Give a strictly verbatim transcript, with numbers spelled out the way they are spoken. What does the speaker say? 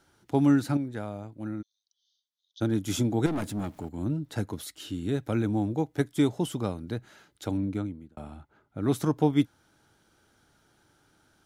보물상자 오늘 전해주신 곡의 마지막 곡은 차이콥스키의 발레 모음곡 백조의 호수 가운데 정경입니다. 로스트로포비치